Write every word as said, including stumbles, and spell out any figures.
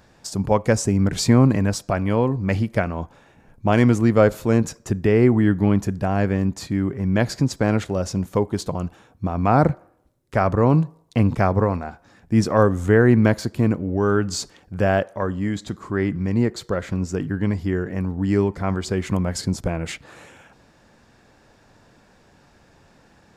It's a podcast de inmersión en español mexicano. My name is Levi Flint. Today we are going to dive into a Mexican Spanish lesson focused on mamar, cabrón, and cabrona. These are very Mexican words that are used to create many expressions that you're going to hear in real conversational Mexican Spanish.